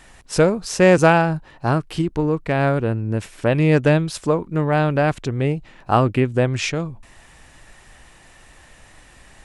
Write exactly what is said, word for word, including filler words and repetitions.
So, says I, I'll keep a lookout, and if any of them's floating around after me, I'll give them a show.